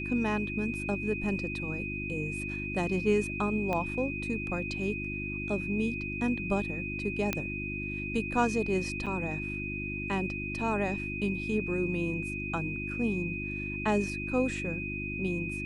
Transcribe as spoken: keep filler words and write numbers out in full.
commandments of the Pentateuch is that it is unlawful to partake of meat and butter together, because it is taref, and taref in Hebrew means unclean, as kosher means